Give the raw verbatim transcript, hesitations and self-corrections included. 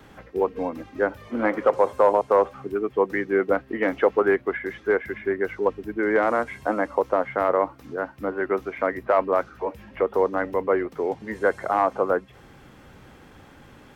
fordulni. Ugye mindenki tapasztalhatta azt, hogy az utóbbi időben igen csapadékos és szélsőséges volt az időjárás. Ennek hatására ugye mezőgazdasági táblákba, csatornákba bejutó vizek által egy